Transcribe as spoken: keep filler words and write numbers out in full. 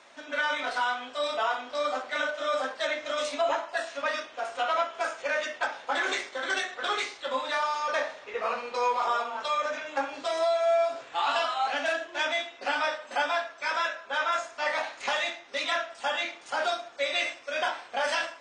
శాంతో దాంతో సత్కలత్రో సచ్చరిత్రో శివభక్త శుభయుక్త సతభక్త స్థిరజిత్త పడుగుడిష్ట పడుగుడి పడుగుడిష్ట భూజాత్ ఇది బలంతో మహాంతో గృహంతో ఆదప్రదత్త విభ్రమ భ్రమ కమర్ నమస్తక స్థలి దిగత్ సరి సదుక్తి విస్తృత ప్రశస్త